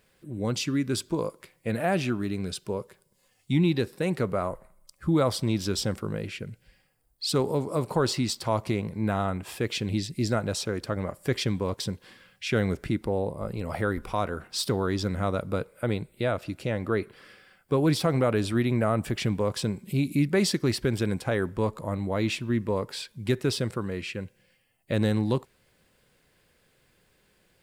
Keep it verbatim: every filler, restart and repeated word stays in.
once you read this book, and as you're reading this book, you need to think about who else needs this information. So, of, of course, he's talking nonfiction. He's he's not necessarily talking about fiction books and sharing with people, uh, you know, Harry Potter stories and how that, but I mean, yeah, if you can, great. But what he's talking about is reading nonfiction books, and he, he basically spends an entire book on why you should read books, get this information, and then look